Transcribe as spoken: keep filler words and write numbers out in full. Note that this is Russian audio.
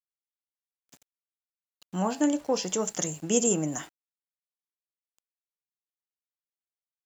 можно ли кушать острые беременна